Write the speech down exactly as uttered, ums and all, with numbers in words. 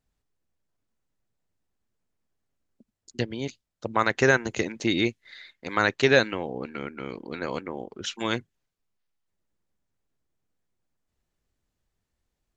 جميل. طب معنى كده انك انت ايه؟ معنى كده انه انه انه انه, إنه اسمه ايه؟